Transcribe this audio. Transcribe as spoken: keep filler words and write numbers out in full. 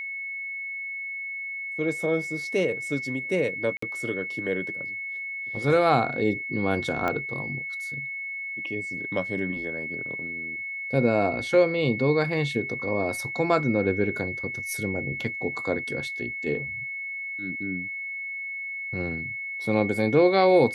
それ算出して、数値見て、納得するか決めるって感じ。それは、ワンチャンあるとは思う、普通に。ケースで、まあ、フェルミじゃないけど。うん、ただ、正味、動画編集とかは、そこまでのレベル感に到達するまでに結構かかる気はしていて。うんうん。うん。その別に動画を